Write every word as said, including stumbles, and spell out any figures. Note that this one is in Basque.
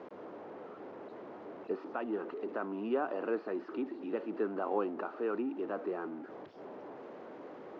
Ezpainak eta mihia erre zaizkit irakiten dagoen kafe hori edatean.